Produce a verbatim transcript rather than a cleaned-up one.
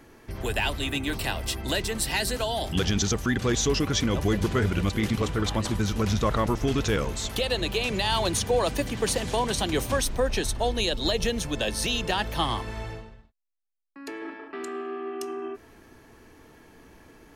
Without leaving your couch, Legends has it all. Legends is a free-to-play social casino. Void where prohibited. Must be eighteen plus. Play responsibly. Visit legends dot com for full details. Get in the game now and score a fifty percent bonus on your first purchase only at legends with a z dot com.